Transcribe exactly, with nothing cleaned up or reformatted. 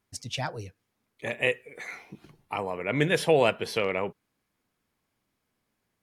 to chat with you. It, I love it. I mean, this whole episode, I hope